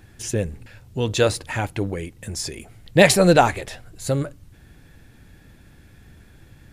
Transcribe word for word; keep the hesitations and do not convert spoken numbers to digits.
sin. We'll just have to wait and see. Next on the docket, some